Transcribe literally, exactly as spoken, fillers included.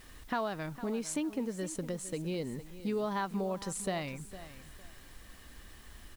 However, when you sink into this abyss again, you will have more to say.